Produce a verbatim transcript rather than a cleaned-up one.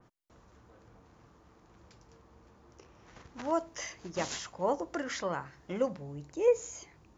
вот я в школу пришла любуйтесь